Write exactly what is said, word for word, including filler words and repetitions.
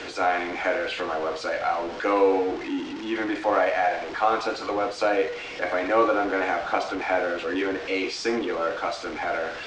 designing headers for my website. I'll go e even before I add any content to the website. If I know that I'm going to have custom headers or even a singular custom header,